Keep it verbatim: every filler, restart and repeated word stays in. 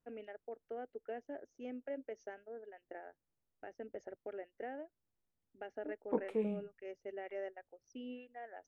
caminar por toda tu casa, siempre empezando desde la entrada. Vas a empezar por la entrada, vas a recorrer todo Ok. lo que es el área de la cocina, la